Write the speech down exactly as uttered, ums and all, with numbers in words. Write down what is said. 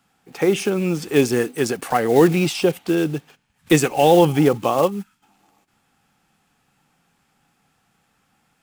Is it is it priorities shifted? Is it all of the above?